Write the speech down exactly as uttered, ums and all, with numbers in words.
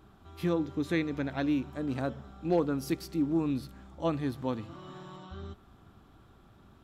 killed Hussein ibn Ali, and he had more than sixty wounds on his body.